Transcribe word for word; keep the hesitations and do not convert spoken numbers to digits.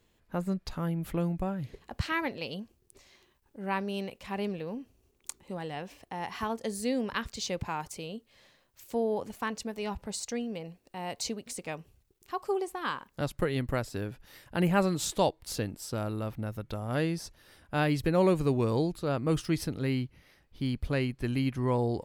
Hasn't time flown by? Apparently, Ramin Karimlu, who I love, uh, held a Zoom after-show party for the Phantom of the Opera streaming uh, two weeks ago. How cool is that? That's pretty impressive. And he hasn't stopped since uh, Love Never Dies. Uh, he's been all over the world. Uh, most recently, he played the lead role